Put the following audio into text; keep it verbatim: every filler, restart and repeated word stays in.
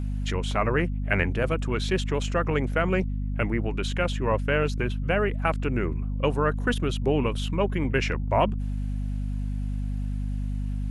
your salary and endeavor to assist your struggling family, and we will discuss your affairs this very afternoon over a Christmas bowl of smoking Bishop Bob.